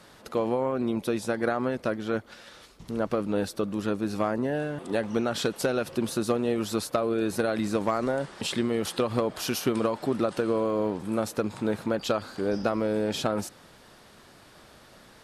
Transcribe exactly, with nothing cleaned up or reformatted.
Nim coś zagramy, także na pewno jest to duże wyzwanie. Jakby nasze cele w tym sezonie już zostały zrealizowane. Myślimy już trochę o przyszłym roku, dlatego w następnych meczach damy szansę